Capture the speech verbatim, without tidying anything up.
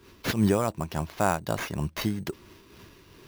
som gör att man kan färdas genom tid